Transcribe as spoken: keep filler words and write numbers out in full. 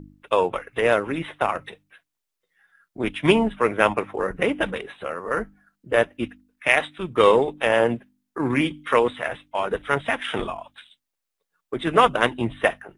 over. They are restarted, which means, for example, for a database server, that it has to go and reprocess all the transaction logs, which is not done in seconds.